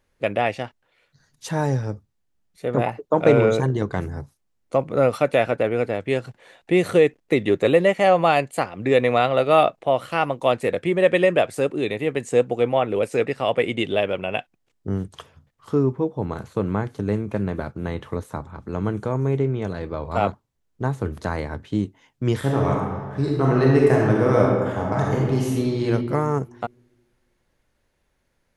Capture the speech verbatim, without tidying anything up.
กันได้ใช่ใช่ครับแต่ใช่ไหมต้องเออเป็นเวอร์ชันเดียวกันครับต้องเออเข้าใจเข้าใจพี่เข้าใจพี่พี่เคยติดอยู่แต่เล่นได้แค่ประมาณสามเดือนเองมั้งแล้วก็พอฆ่ามังกรเสร็จอะพี่ไม่ได้ไปเล่นแบบเซิร์ฟอื่นเนี่ยที่เป็นเซิร์ฟโปเกมอนหรือว่าเซิร์ฟที่เขาเอาไปอีดิทอะไรแบบนั้นอะอืมคือพวกผมอ่ะส่วนมากจะเล่นกันในแบบในโทรศัพท์ครับแล้วมันก็ไม่ได้มีอะไรแบบว่าครับน่าสนใจอะครับพี่มีแค่แบบว่าเฮ้ยเรามาเล่นด้วยกันแล้วก็แบบหาบ้าน เอ็น พี ซี แล้วก็